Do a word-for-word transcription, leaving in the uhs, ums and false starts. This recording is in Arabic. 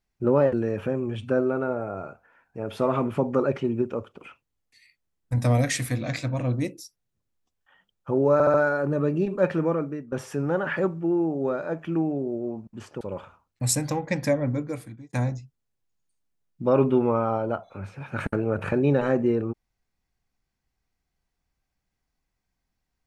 اللي هو اللي فاهم، مش ده اللي انا يعني بصراحة بفضل اكل البيت اكتر. انت مالكش في الاكل بره البيت؟ هو انا بجيب اكل بره البيت، بس ان انا احبه واكله بصراحة. بس انت ممكن تعمل برجر في البيت عادي. برضو ما لا، بس احنا خلينا، ما تخلينا عادي.